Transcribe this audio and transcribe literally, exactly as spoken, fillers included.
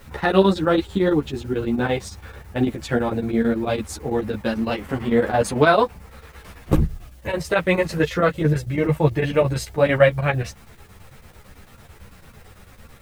pedals right here, which is really nice. And you can turn on the mirror lights or the bed light from here as well. And stepping into the truck, you have this beautiful digital display right behind this